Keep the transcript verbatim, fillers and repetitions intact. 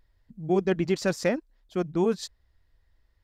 both the digits are same. So those